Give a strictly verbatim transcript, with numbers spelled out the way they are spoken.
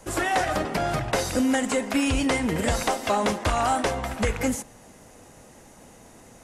Merge bine, rapa pam pam, de când